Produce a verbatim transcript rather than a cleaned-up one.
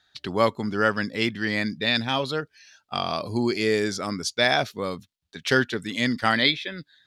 to welcome the Reverend Adrienne Danhauser, uh, who is on the staff of the Church of the Incarnation,